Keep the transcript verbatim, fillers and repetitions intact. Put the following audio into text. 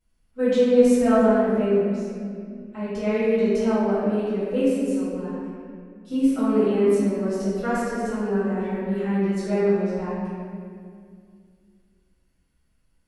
Virginia smiled on her fingers. "I dare you to tell what made your faces so black." Keith's only answer was to thrust his tongue out at her behind his grandmother's back.